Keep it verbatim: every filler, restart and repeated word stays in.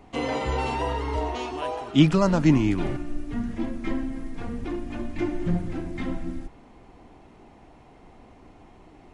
Igla na vinilu.